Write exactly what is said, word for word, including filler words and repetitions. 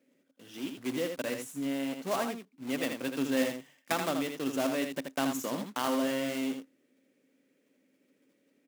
žiť, kde presne, to ani neviem, pretože kam mám vietor zavieť, tak tam som, ale